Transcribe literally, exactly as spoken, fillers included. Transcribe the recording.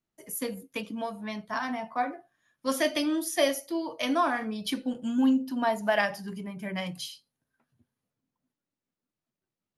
você tem que movimentar, né, a corda, você tem um cesto enorme, tipo, muito mais barato do que na internet.